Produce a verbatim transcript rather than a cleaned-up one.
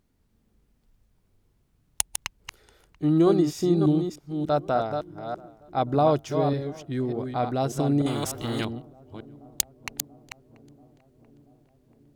Nyoni sinu tata abla ochwe yu abla soni inyo.